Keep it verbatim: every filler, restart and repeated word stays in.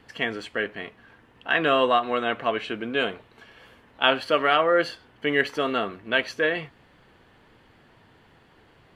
cans of spray paint. I know a lot more than I probably should have been doing. After several hours, fingers still numb. Next day,